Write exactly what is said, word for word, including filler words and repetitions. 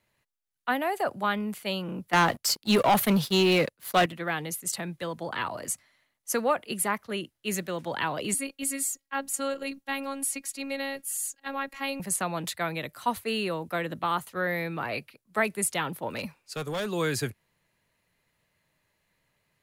I know that one thing that you often hear floated around is this term billable hours. So what exactly is a billable hour? Is it, is this absolutely bang on sixty minutes? Am I paying for someone to go and get a coffee or go to the bathroom? Like, break this down for me. So the way lawyers have